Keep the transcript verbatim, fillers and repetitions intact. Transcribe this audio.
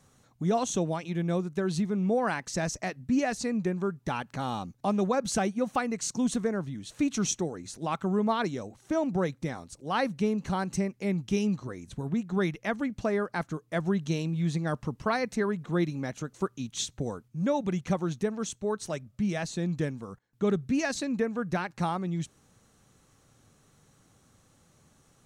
We also want you to know that there's even more access at b s n denver dot com. On the website, you'll find exclusive interviews, feature stories, locker room audio, film breakdowns, live game content, and game grades, where we grade every player after every game using our proprietary grading metric for each sport. Nobody covers Denver sports like B S N Denver. Go to b s n denver dot com and use